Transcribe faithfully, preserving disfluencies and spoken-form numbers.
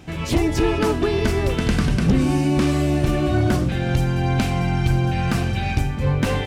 Changing the wheel, wheel.